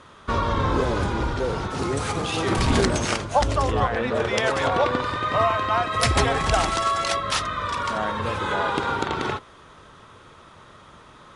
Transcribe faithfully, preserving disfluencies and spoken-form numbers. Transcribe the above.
Hostiles dropping into the area. Alright, lads, let's get it done. Alright,